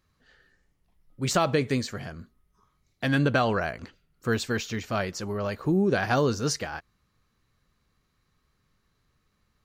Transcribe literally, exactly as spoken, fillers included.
we saw big things for him. And then the bell rang for his first three fights. And we were like, who the hell is this guy?